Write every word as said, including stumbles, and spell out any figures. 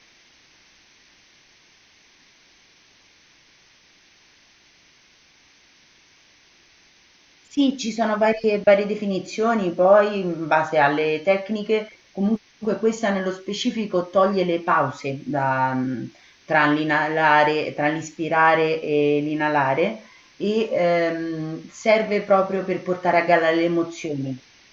Sì, ci sono varie, varie definizioni, poi in base alle tecniche, comunque questa nello specifico toglie le pause da, mm, tra l'inalare, tra l'ispirare e l'inalare e ehm, serve proprio per portare a galla le emozioni.